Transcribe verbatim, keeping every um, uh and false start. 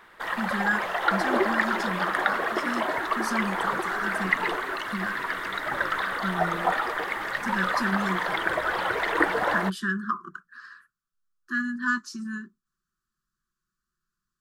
我觉得好像不会是进化吧，所以就身体转折它是可能嗯这个正面的寒暄好了，但是它其实